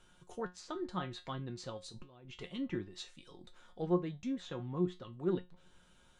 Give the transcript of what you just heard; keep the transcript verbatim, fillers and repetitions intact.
Courts sometimes find themselves obliged to enter this field, although they do so most unwillingly.